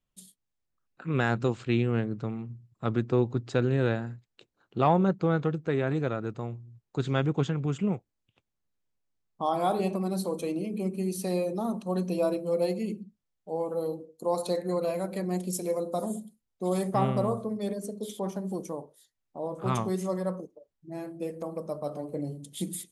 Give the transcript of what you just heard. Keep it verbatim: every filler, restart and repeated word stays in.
मैं तो फ्री हूँ एकदम। अभी तो कुछ चल नहीं रहा है। लाओ, मैं तुम्हें थोड़ी तैयारी करा देता हूँ, कुछ मैं भी क्वेश्चन पूछ लूँ। हाँ यार, ये तो मैंने सोचा ही नहीं, क्योंकि इससे ना थोड़ी तैयारी भी हो जाएगी और क्रॉस चेक भी हो जाएगा कि मैं किस लेवल पर हूँ। तो एक काम करो, हम्म। तुम मेरे से कुछ क्वेश्चन पूछो और कुछ हाँ, क्विज वगैरह पूछो। मैं देखता हूँ बता पाता हूँ कि नहीं।